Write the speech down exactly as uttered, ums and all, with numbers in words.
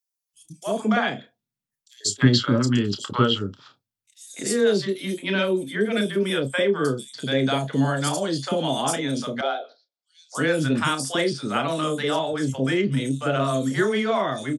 Welcome back. Thanks for having me. It's a pleasure. It is. It, you, you know, you're going to do me a favor today, Doctor Martin. I always tell my audience I've got friends in high places. I don't know if they always believe me, but um, here we are. We